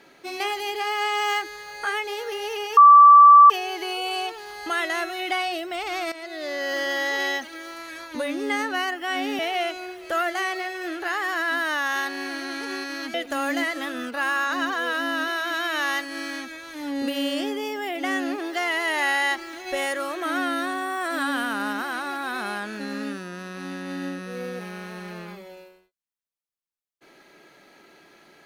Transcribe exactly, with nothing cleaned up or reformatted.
நெதிர அணிவீதி மளவிடை மேல் விண்ணவர்கள் தொழ நின்றான் தொழ நின்றான் வீதி விடங்க பெருமான்.